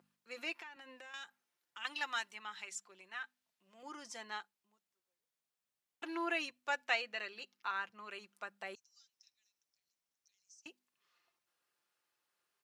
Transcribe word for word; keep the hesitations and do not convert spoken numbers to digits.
ವಿವೇಕಾನಂದ ಆಂಗ್ಲ ಮಾಧ್ಯಮ ಹೈಸ್ಕೂಲಿನ ಮೂರು ಜನ ಆರುನೂರ ಇಪ್ಪತ್ತೈದರಲ್ಲಿ ಆರುನೂರ ಇಪ್ಪತ್ತೈದು